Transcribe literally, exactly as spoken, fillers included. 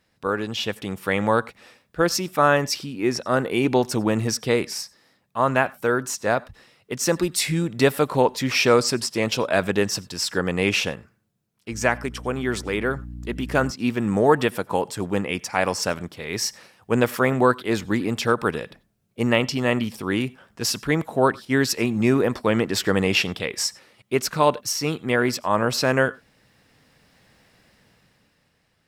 burden-shifting framework, Percy finds he is unable to win his case. On that third step, it's simply too difficult to show substantial evidence of discrimination. Exactly twenty years later, it becomes even more difficult to win a Title seven case when the framework is reinterpreted. In nineteen ninety-three, the Supreme Court hears a new employment discrimination case. It's called Saint Mary's Honor Center.